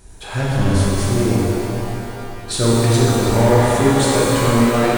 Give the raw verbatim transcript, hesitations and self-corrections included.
Heavens before. So is it all fruits that turn right